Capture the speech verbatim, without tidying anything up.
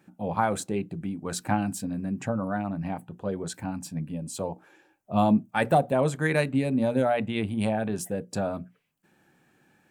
Ohio State to beat Wisconsin and then turn around and have to play Wisconsin again. So um, I thought that was a great idea. And the other idea he had is that uh,